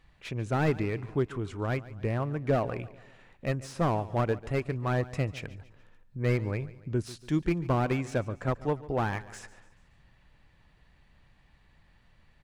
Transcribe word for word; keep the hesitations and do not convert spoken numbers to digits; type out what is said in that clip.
as I did, which was right down the gully, and saw what had taken my attention, namely, the stooping bodies of a couple of blacks